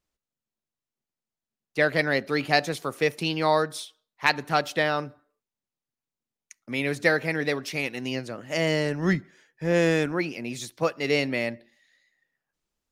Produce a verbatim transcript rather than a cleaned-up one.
Derrick Henry had three catches for fifteen yards, had the touchdown. I mean, it was Derrick Henry. They were chanting in the end zone, Henry, Henry, and he's just putting it in, man.